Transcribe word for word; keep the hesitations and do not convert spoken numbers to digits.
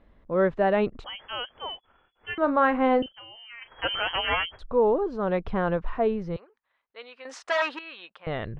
Or if that ain't on my hands scores on account of hazing, then you can stay here, you can.